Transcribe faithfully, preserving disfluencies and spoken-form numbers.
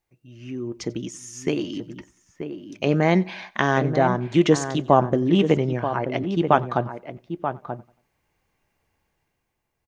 you to be saved. Amen. And um, you just keep on believing in your heart and keep on con- and keep on con-